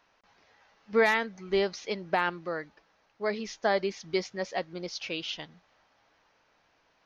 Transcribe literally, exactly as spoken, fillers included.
Brand lives in Bamberg, where he studies business administration.